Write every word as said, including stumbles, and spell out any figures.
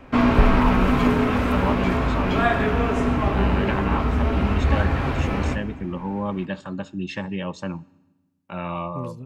بيشتغل تحت الشغل الثابت اللي هو بيدخل دخل شهري او سنوي. آه